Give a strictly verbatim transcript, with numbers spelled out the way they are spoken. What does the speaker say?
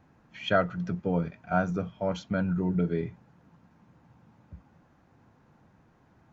shouted the boy as the horseman rode away.